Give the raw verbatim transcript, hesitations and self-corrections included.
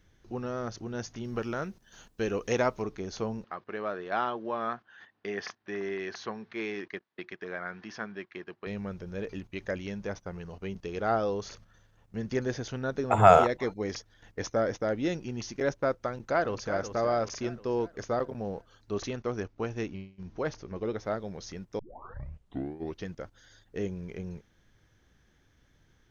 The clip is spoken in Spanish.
unas, unas Timberland, pero era porque son a prueba de agua, este, son que, que, te que te garantizan de que te pueden mantener el pie caliente hasta menos veinte grados. ¿Me entiendes? Es una Ajá. tecnología que pues está, está bien y ni siquiera está tan caro, o sea, estaba ciento, estaba como doscientos después de impuestos, me acuerdo que estaba como ciento ochenta en, en,